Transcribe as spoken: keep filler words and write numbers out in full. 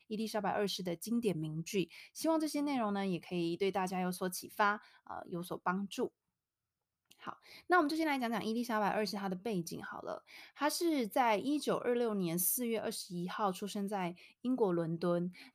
伊丽莎白二世的经典名句，希望这些内容呢也可以对大家有所启发，呃，有所帮助。好，那我们就先来讲讲伊丽莎白二世她的背景好了。她是在一九二六年四月二十一号出生在英国伦敦。